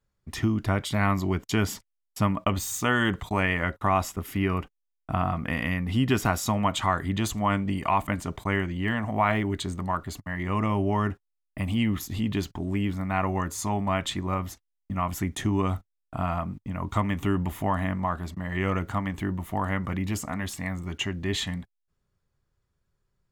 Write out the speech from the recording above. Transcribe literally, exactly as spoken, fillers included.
two touchdowns with just some absurd play across the field. Um, and he just has so much heart. He just won the Offensive Player of the Year in Hawaii, which is the Marcus Mariota Award. And he he just believes in that award so much. He loves, you know, obviously Tua, um, you know, coming through before him, Marcus Mariota coming through before him, but he just understands the tradition